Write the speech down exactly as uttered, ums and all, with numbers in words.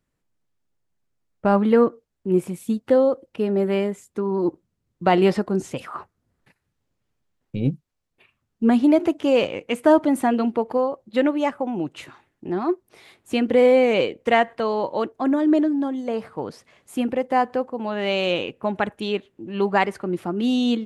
Pablo, necesito que me des tu valioso consejo. ¿Sí? Imagínate que he estado pensando un poco, yo no viajo mucho, ¿no? Siempre trato, o, o no al menos no lejos, siempre trato como de compartir lugares con mi familia